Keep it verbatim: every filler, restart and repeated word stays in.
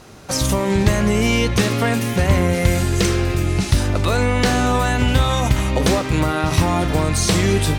For many different things, but now I know what my heart wants you to